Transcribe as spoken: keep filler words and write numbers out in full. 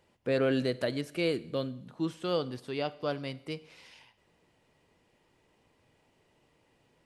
Pero el detalle es que don- justo donde estoy actualmente,